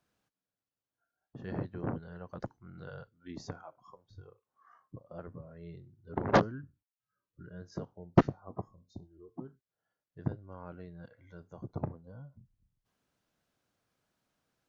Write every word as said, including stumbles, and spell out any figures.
شاهدوا هنا لقد قمنا بسحب خمسة وأربعين روبل، والآن سأقوم بسحب خمسين روبل. إذا ما علينا إلا الضغط هنا